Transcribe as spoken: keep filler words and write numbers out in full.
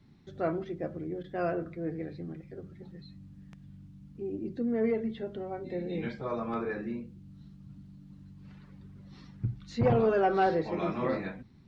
Toda música, porque yo estaba, lo que iba a decir así más ligero, pues es ese. Y, y tú me habías dicho otro antes de... ¿Y no estaba la madre allí? Sí, algo de la madre. O la novia.